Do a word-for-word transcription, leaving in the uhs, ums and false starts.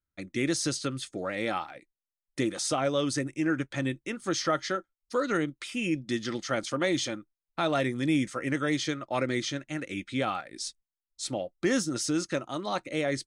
data systems for A I. Data silos and interdependent infrastructure further impede digital transformation, highlighting the need for integration, automation, and A P Is. Small businesses can unlock A I's